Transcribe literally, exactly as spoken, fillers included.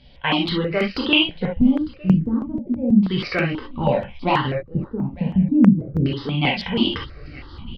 I aim to investigate, repent, and stop up the daily strike, or rather, the strike that begins immediately next week.